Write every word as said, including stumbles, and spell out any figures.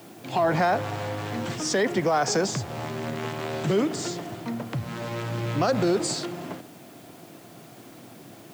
Hard hat, safety glasses, boots, mud boots,